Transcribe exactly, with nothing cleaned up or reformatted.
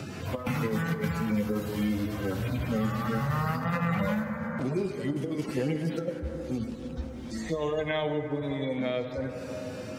So right now we're putting in uh,